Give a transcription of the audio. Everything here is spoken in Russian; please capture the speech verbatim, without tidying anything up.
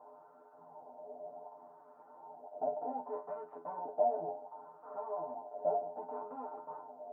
Откройте эйч эл эл Санкт-Петербург.